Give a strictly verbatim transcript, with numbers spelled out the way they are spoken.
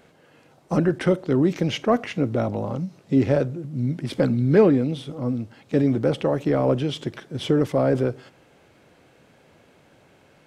undertook the reconstruction of Babylon. He had he spent millions on getting the best archaeologists to certify the